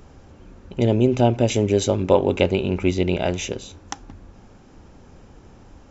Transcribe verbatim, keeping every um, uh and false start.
In the meantime, passengers on board were getting increasingly anxious.